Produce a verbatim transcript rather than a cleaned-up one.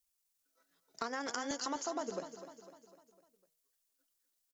Анан аны каматып албадыбы?